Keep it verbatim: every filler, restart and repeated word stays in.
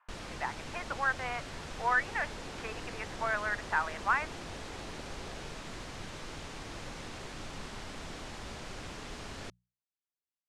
back in his orbit, or, you know, Katie giving a spoiler to Sally and Wise.